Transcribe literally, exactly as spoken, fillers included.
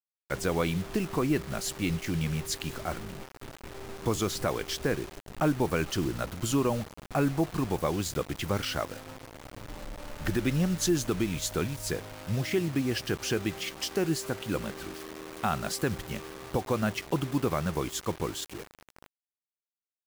Zadzała im tylko jedna z pięciu niemieckich armii. Pozostałe cztery albo walczyły nad Bzurą, albo próbowały zdobyć Warszawę. Gdyby Niemcy zdobyli stolicę, musieliby jeszcze przebyć czterysta kilometrów, a następnie pokonać odbudowane wojsko polskie.